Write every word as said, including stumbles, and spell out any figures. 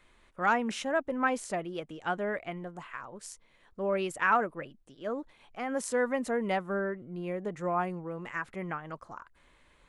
for I am shut up in my study at the other end of the house. Laurie is out a great deal, and the servants are never near the drawing-room after nine o'clock.